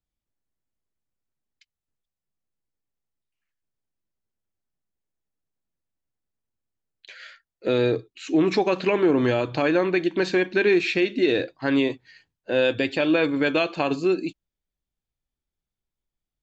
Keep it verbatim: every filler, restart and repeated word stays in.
Ee, onu çok hatırlamıyorum ya. Tayland'a gitme sebepleri şey diye hani e, bekarlığa bir veda tarzı